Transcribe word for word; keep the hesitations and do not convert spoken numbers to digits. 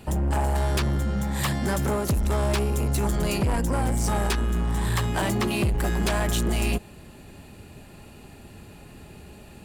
Напротив твои темные глаза, они как мрачные